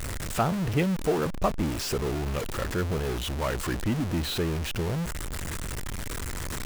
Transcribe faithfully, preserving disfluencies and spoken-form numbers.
found him for a puppy, said old Nutcracker when his wife repeated these sayings to him.